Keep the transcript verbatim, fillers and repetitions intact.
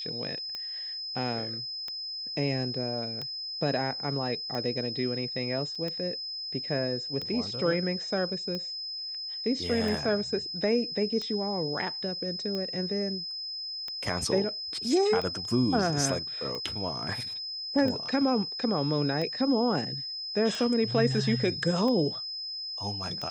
went. Um, and uh, but I, I'm like, are they going to do anything else with it? Because with, with these Wanda? streaming services, these yeah. streaming services, they they get you all wrapped up into it, and then cancel yeah. out of the blues. Uh, it's like, bro, come on. come on, come on, come on, Moon Knight, come on. There are so many places you could go. Oh my god.